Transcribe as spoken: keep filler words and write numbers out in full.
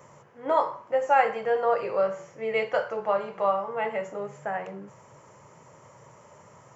Nope, that's why I didn't know it was related to volleyball mine has no sign